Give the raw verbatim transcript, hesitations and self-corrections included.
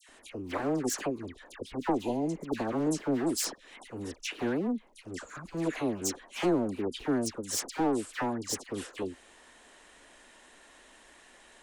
And wild excitement, the people ran to the battlemen's caboose, and with cheering and clapping of hands, hailed the appearance of the still strong distant fleet.